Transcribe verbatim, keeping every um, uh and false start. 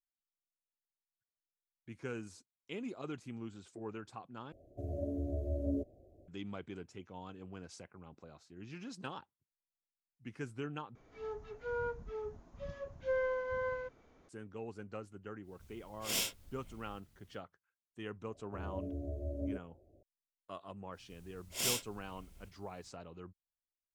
Because any other team loses four of their top nine, they might be able to take on and win a second round playoff series. You're just not, because they're not and goals and does the dirty work. They are built around Tkachuk. They are built around, you know, a, a Marchand. They are built around a Draisaitl. They're